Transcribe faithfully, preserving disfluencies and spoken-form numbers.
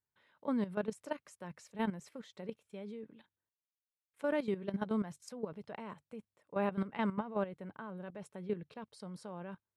Och nu var det strax dags för hennes första riktiga jul. Förra julen hade hon mest sovit och ätit, och även om Emma varit den allra bästa julklapp som Sara,